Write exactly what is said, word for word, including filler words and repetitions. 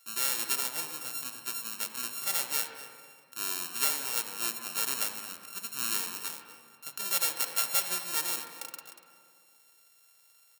근데 이거를 항상 말씀 드리겠습니다. 근데 편하게 그 미장을 해가지고 머리 만지는 게 되게 중요해요. 가끔가다 이제 마사지 해주면은